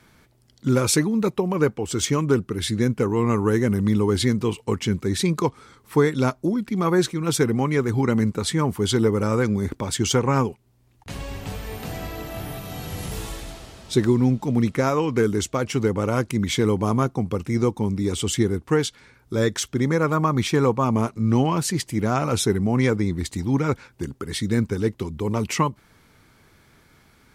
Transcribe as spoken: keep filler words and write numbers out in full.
La segunda toma de posesión del presidente Ronald Reagan en mil novecientos ochenta y cinco fue la última vez que una ceremonia de juramentación fue celebrada en un espacio cerrado. Según un comunicado del despacho de Barack y Michelle Obama compartido con The Associated Press, la ex primera dama Michelle Obama no asistirá a la ceremonia de investidura del presidente electo Donald Trump.